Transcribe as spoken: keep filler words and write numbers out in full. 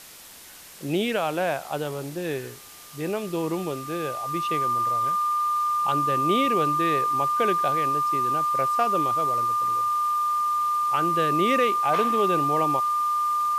நீரால் அதை வந்து தினந்தோறும் வந்து அபிஷேகம் பண்ணுறாங்க. அந்த நீர் வந்து மக்களுக்காக என்ன செய்யுதுன்னா பிரசாதமாக வழங்கப்படுகிறது. அந்த நீரை அருந்துவதன் மூலமாக